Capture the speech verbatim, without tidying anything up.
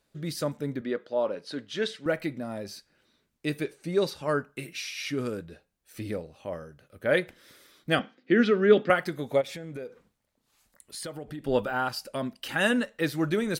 be something to be applauded. So just recognize if it feels hard, it should feel hard, okay? Now, here's a real practical question that several people have asked. Um, can, as we're doing this